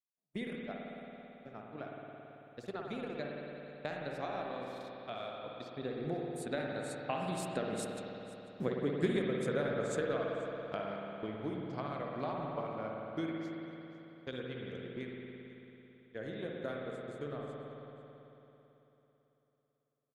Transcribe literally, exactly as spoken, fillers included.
virga sõna tuleb. Ja sõna virga tähendas ajaloos äh, hoopis midagi muud. See tähendas ahistamist. Või, või kõigepealt see tähendas seda, äh, kui hunt haarab lambale pürgist. Selle nimi oli virg. Ja hiljem tähendas see sõna